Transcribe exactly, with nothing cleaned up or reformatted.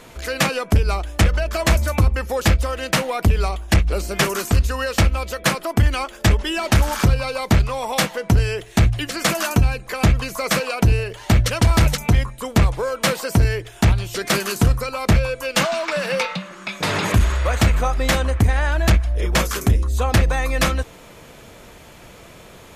Clean on your pillar. You better watch your mouth before she turn into a killer. Listen to the situation that you caught up in her. To be a true player, you have to know how to play. If she say a night, can't be so say a day. Never admit to a word where she say. And if she claim it's you, tell her, baby, no way. But she caught me on the counter. It wasn't me. Saw me banging on the